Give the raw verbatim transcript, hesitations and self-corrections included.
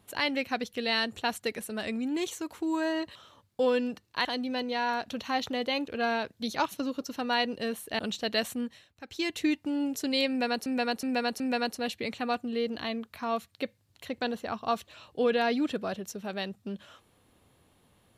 Einweg habe ich gelernt, Plastik ist immer irgendwie nicht so cool. Und an die man ja total schnell denkt oder die ich auch versuche zu vermeiden, ist äh, und stattdessen Papiertüten zu nehmen, wenn man zum, wenn man zum, wenn man zum, wenn man zum Beispiel in Klamottenläden einkauft, gibt, kriegt man das ja auch oft, oder Jutebeutel zu verwenden.